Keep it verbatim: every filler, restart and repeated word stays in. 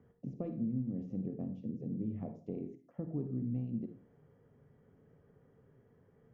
Despite numerous interventions and rehab stays, Kirkwood remained